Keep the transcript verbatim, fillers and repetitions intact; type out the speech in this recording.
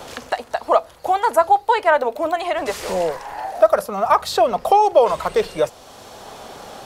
いったいった。ほらこんな雑魚っぽいキャラでもこんなに減るんですよ。だからそのアクションの攻防の駆け引きが